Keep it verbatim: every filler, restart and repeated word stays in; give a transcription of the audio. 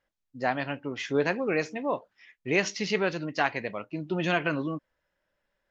যে আমি এখন একটু শুয়ে থাকবো, রেস্ট নিবো। রেস্ট হিসেবে হচ্ছে তুমি চা খেতে পারো। কিন্তু তুমি যখন একটা নতুন